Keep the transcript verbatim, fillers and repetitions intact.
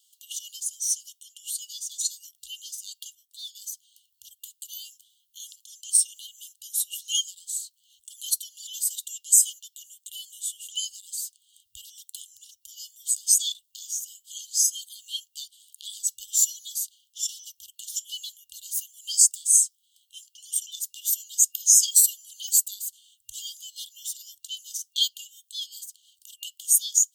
personas han sido conducidas hacia doctrinas equivocadas porque creen incondicionalmente en sus líderes. Con esto no les estoy diciendo que no creen en sus líderes, pero lo que no podemos hacer es seguir ciegamente a las personas solo porque suenan o parecen honestas. Incluso las personas que sí son honestas pueden llevarnos a doctrinas equivocadas porque quizás